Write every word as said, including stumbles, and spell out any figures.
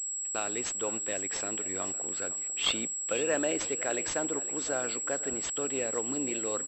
L-a ales domn pe Alexandru Ioan Cuza și părerea mea este că Alexandru Cuza a jucat în istoria românilor